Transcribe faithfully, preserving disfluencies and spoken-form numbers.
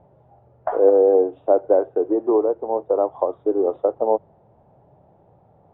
صد درصدی دولت محترم خواسته ریاست ما